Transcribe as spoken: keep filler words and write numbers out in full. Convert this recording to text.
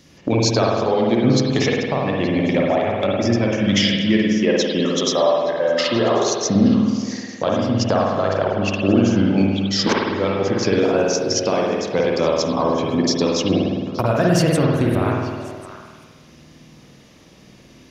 und da Freunde und Geschäftspartner irgendwie dabei habe, dann ist es natürlich schwierig, jetzt sozusagen äh, Schuhe ausziehen, weil ich mich da vielleicht auch nicht wohlfühle und Schuhe gehören offiziell als Style-Experte da zum Outfit mit dazu. Aber wenn es jetzt so privat